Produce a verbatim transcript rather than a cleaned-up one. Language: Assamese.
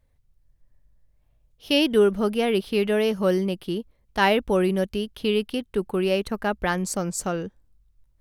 সেই দুৰ্ভগীয়া ঋষিৰ দৰেই হল নেকি তাইৰ পৰিণতি খিৰিকীত টুকুৰিয়াই থকা প্ৰাণচঞ্চল